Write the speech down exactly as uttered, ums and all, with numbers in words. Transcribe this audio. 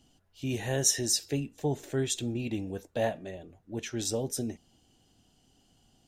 He has his fateful first meeting with Batman, which results in